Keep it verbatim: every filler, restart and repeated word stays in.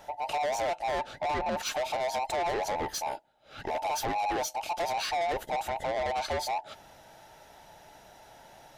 Ihr seid auch impfschwache Symptome unterwegs, ne? Ja, deswegen erst nach dieser Schulaufbau von Corona geschlossen.